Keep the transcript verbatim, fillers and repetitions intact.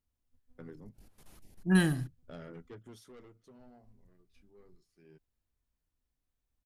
la maison. Hmm. Euh, quel que soit le temps, euh, tu vois, c'est